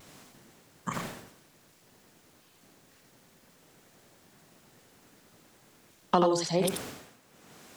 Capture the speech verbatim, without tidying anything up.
خلاص هاجي.